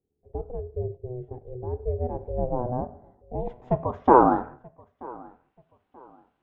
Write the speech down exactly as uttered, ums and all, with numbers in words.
Stokroć piękniejsza i bardziej wyrafinowana niż przypuszczałem.